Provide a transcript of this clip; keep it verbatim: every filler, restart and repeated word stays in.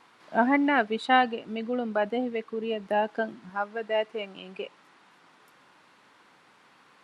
އަހަންނާ ފިށާގެ މިގުޅުން ބަދަހިވެ ކުރިޔަށް ދާކަން ހައްވަ ދައިތައަށް އެނގެ